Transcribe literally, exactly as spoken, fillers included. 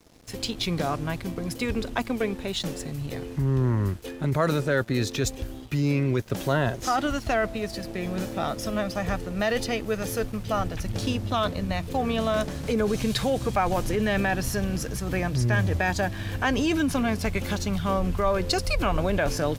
It's a teaching garden. I can bring students, I can bring patients in here. Mm. And part of the therapy is just being with the plants. Part of the therapy is just being with the plants. Sometimes I have them meditate with a certain plant. That's a key plant in their formula. You know, we can talk about what's in their medicines so they understand mm. it better. And even sometimes take a cutting home, grow it, just even on a windowsill.